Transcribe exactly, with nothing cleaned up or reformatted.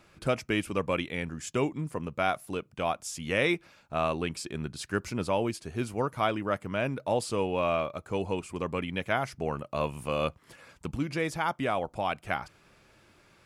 touch base with our buddy Andrew Stoughton from the bat flip dot c a. Uh, links in the description, as always, to his work. Highly recommend. Also, uh, a co-host with our buddy Nick Ashbourne of uh, the Blue Jays Happy Hour podcast.